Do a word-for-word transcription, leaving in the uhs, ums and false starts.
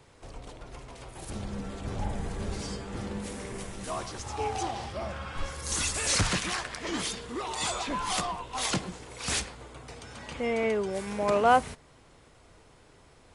Okay, one more left.